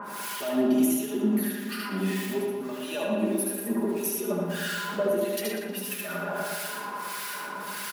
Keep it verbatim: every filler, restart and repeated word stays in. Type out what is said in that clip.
Beim diesjährigen Spiel mussten Maria und Josef improvisieren, weil sie den Text nicht klar war.